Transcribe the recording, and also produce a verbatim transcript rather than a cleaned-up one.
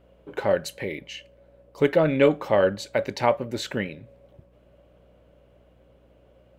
Cards page. Click on Note Cards at the top of the screen.